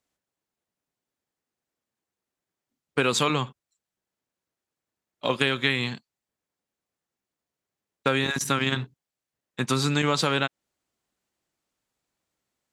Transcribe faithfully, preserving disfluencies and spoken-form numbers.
Pero solo. Okey, okey. Está bien, está bien. Entonces, ¿no ibas a ver a?